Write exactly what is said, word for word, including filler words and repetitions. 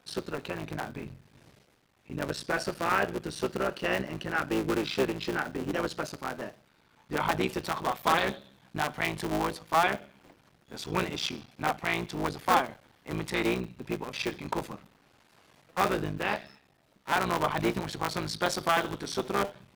sutra can and cannot be. He never specified what the sutra can and cannot be, what it should and should not be. He never specified that. There are hadith that talk about fire, not praying towards fire. That's one issue, not praying towards a fire, imitating the people of shirk and kufr. Other than that, I don't know about hadith in which the Prophet specified what the sutra